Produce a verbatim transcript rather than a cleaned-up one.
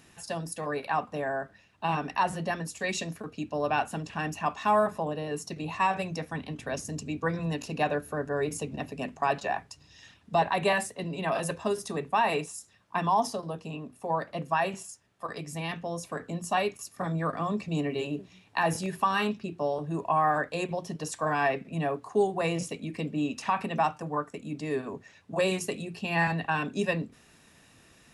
Stone story out there um, as a demonstration for people about sometimes how powerful it is to be having different interests and to be bringing them together for a very significant project. But I guess, in, you know, as opposed to advice, I'm also looking for advice, for examples, for insights from your own community as you find people who are able to describe, you know, cool ways that you can be talking about the work that you do, ways that you can um, even